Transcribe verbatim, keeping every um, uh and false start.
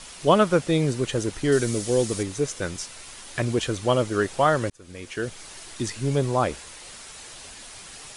One of the things which has appeared in the world of existence, and which is one of the requirements of nature, is human life.